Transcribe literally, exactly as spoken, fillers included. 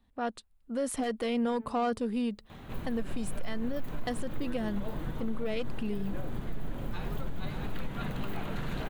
But this had they no call to heed, and the feast ended as it began, in great glee.